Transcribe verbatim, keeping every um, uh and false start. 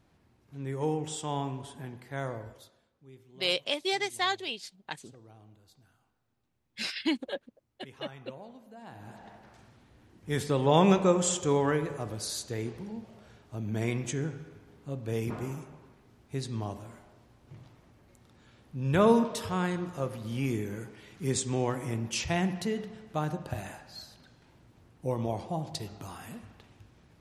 De Es Día de Sándwich. Así. Behind all of that is the long ago story of a stable, a manger, a baby, his mother. No time of year is more enchanted by the past or more haunted by it